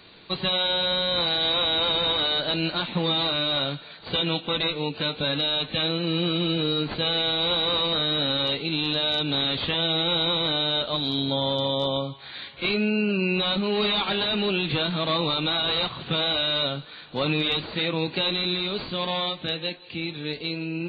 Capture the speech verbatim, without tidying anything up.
غثاء أحوى سنقرئك فلا تنسى إلا ما شاء الله إنه يعلم الجهر وما يخفى ونيسرك لليسرى فذكر إن